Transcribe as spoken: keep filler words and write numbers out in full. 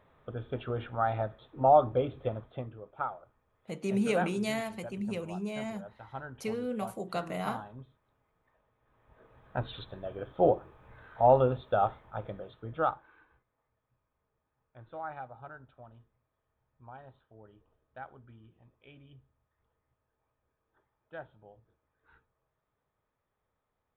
with a situation where I have log base ten of ten to a power. Phải tìm hiểu đi nha, phải tìm hiểu đi nha. Chứ nó phổ cập vậy đó. That's just a negative four. All of this stuff I can basically drop. And so I have one hundred twenty minus forty. That would be an eighty decibel